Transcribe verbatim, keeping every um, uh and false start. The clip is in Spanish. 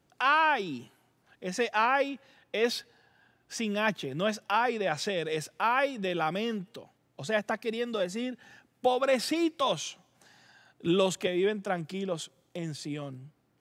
ay. Ese ay es sin H, no es ay de hacer, es ay de lamento. O sea, está queriendo decir, pobrecitos los que viven tranquilos en Sión.